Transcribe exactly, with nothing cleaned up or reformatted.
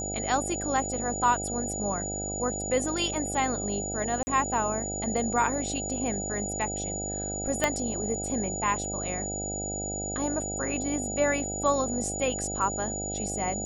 and Elsie collected her thoughts once more, worked busily and silently for another half hour, and then brought her sheet to him for inspection, presenting it with a timid, bashful air. "I am afraid it is very full of mistakes, Papa," she said.